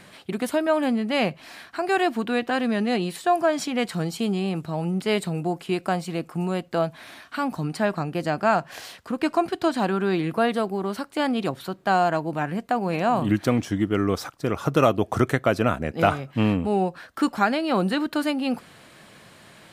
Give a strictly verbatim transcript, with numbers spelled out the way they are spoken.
이렇게 설명을 했는데 한겨레 보도에 따르면은 이 수정관실의 전신인 범죄정보기획관실에 근무했던 한 검찰 관계자가 그렇게 컴퓨터 자료를 일괄적으로 삭제한 일이 없었다라고 말을 했다고 해요. 일정 주기별로 삭제를 하더라도 그렇게까지는 안 했다. 네. 음. 뭐 그 관행이 언제부터 생긴